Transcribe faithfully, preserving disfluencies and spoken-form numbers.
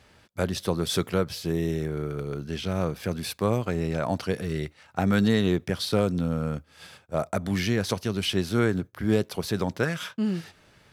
Bah, l'histoire de ce club, c'est, heu, déjà faire du sport et entrer et amener les personnes, heu, à à bouger, à sortir de chez eux et ne plus être sédentaires. Mmh.